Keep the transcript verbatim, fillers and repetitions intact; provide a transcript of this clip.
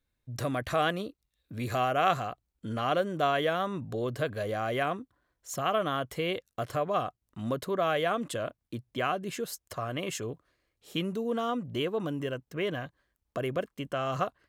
धमठानि, विहाराः नालन्दायां बोधगयायां, सारनाथे अथवा मथुरायां च इत्यादिषु स्थानेषु हिन्दूनां देवमन्दिरत्वेन परिवर्तिताः